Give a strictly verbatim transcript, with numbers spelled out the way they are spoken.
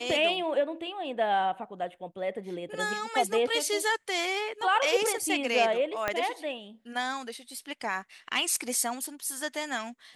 tenho, eu não tenho ainda a faculdade completa de letras e Não, ele só mas não deixa com. precisa ter. Não, Claro que esse é o precisa, segredo. eles Olha, deixa eu te... pedem. Não, deixa eu te explicar. A inscrição você não precisa ter, não.